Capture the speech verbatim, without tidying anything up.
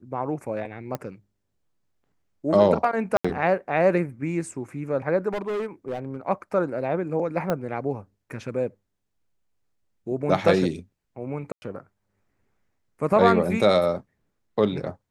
معروفة يعني عامة. اه وطبعا انت ايوه عار- عارف بيس وفيفا الحاجات دي برضو ايه يعني من اكتر الالعاب اللي هو اللي احنا بنلعبوها كشباب ده ومنتشر حقيقي. ومنتشرة. فطبعا ايوه انت في قول لي اه.